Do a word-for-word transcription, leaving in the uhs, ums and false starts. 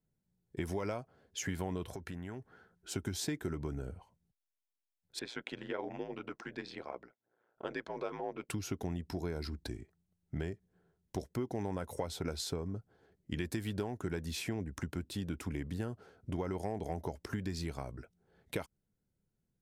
Et voilà, suivant notre opinion, ce que c'est que le bonheur. C'est ce qu'il y a au monde de plus désirable, indépendamment de tout ce qu'on y pourrait ajouter. Mais, pour peu qu'on en accroisse la somme, il est évident que l'addition du plus petit de tous les biens doit le rendre encore plus désirable, car